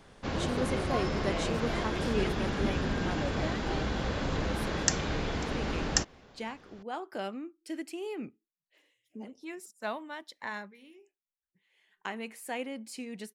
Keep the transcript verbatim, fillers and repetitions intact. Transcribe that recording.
She was afraid that she would have to leave her blamed mother there. Jack, welcome to the team. Thank you so much, Abby. I'm excited to just